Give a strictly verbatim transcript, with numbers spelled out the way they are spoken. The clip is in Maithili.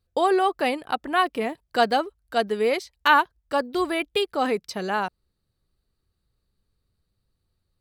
ओ लोकनि अपनाकेँ कदव, कदवेश आ कदुवेट्टी कहैत छलाह।